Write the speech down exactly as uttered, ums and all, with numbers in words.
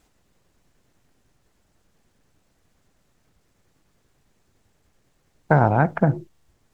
Caraca,